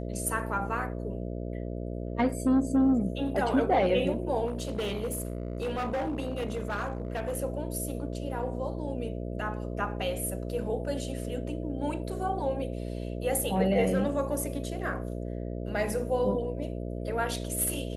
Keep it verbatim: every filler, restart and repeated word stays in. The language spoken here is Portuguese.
de saco a vácuo. Ai, sim, sim. Então, eu, eu comprei um monte deles e uma bombinha de vácuo pra ver se eu consigo tirar o volume da, da peça. Porque roupas de frio tem muito volume. E assim, Olha o peso aí. eu não vou conseguir tirar. Mas o volume, eu acho que sim.